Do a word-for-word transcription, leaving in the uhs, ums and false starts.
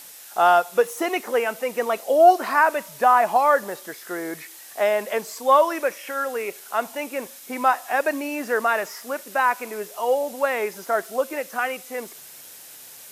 Uh, but cynically, I'm thinking like old habits die hard, Mister Scrooge. And and slowly but surely, I'm thinking he might Ebenezer might have slipped back into his old ways and starts looking at Tiny Tim's